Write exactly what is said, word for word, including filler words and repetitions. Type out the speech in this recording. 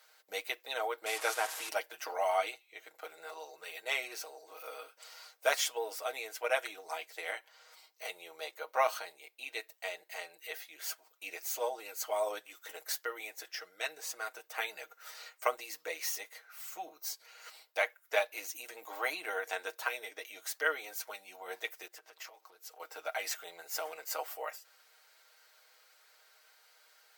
Make it, you know, with mayonnaise. It doesn't have to be like the dry. You can put in a little mayonnaise, a little uh, vegetables, onions, whatever you like there. And you make a bracha and you eat it. And, and if you eat it slowly and swallow it, you can experience a tremendous amount of tainug from these basic foods. That that is even greater than the tainug that you experienced when you were addicted to the chocolates or to the ice cream and so on and so forth.